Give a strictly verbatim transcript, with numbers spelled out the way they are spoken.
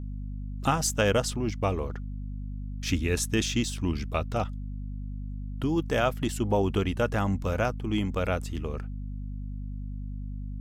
Asta era slujba lor. Și este și slujba ta. Tu te afli sub autoritatea împăratului împăraților.